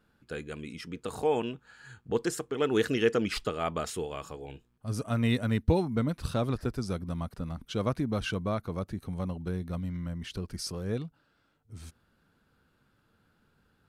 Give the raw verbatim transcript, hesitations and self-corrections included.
אתה גם איש ביטחון, בוא תספר לנו איך נראית המשטרה בעשור האחרון. אז אני, אני פה באמת חייב לתת איזו הקדמה קטנה. כשעבדתי בשב"כ, עבדתי כמובן הרבה גם עם משטרת ישראל,